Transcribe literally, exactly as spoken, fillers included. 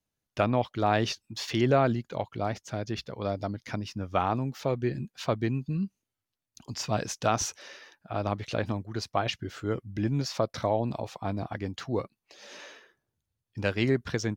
Dann noch gleich, ein Fehler liegt auch gleichzeitig, oder damit kann ich eine Warnung verbinden. Und zwar ist das, äh, da habe ich gleich noch ein gutes Beispiel für, blindes Vertrauen auf eine Agentur. In der Regel präsentiert